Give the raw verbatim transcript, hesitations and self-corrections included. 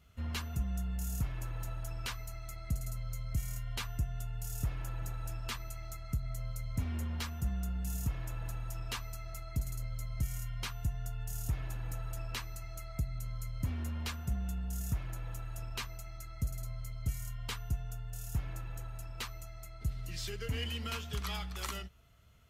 Il s'est donné l'image de marque d'un homme